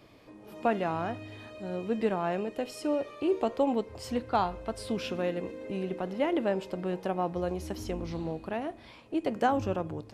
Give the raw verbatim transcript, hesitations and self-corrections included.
в поля, выбираем это все и потом вот слегка подсушиваем или подвяливаем, чтобы трава была не совсем уже мокрая, и тогда уже работаем.